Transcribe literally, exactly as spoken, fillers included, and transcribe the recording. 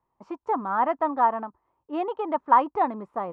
നശിച്ച മാരത്തൺ കാരണം എനിക്ക് എൻ്റെ ഫ്ലൈറ്റാണ് മിസ്സായത്.